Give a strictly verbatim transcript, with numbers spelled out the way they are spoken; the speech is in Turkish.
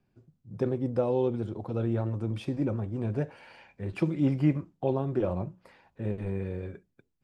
demek iddialı olabilir. O kadar iyi anladığım bir şey değil ama yine de e, çok ilgim olan bir alan. E,